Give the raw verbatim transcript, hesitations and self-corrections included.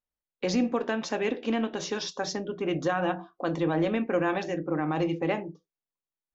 És important saber quina notació està sent utilitzada quan treballem en programes de programari diferent.